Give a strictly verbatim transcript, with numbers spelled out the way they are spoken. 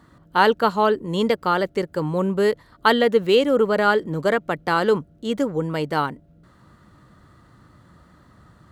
Alcohol நீண்ட காலத்திற்கு முன்பு அல்லது வேறொருவரால் நுகரப்பட்டாலும் இது உண்மைதான்.